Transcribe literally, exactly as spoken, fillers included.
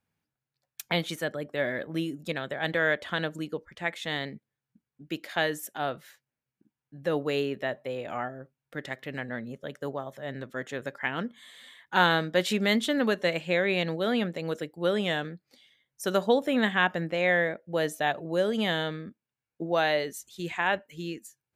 And she said, like, they're, le- you know, they're under a ton of legal protection because of the way that they are protected underneath, like, the wealth and the virtue of the crown. Um, but she mentioned with the Harry and William thing with, like, William. So the whole thing that happened there was that William was, he had, he's,